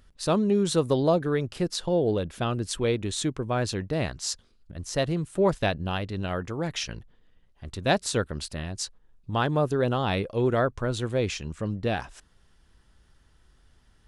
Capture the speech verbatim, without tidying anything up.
Some news of the lugger in Kit's Hole had found its way to Supervisor Dance and set him forth that night in our direction, and to that circumstance my mother and I owed our preservation from death.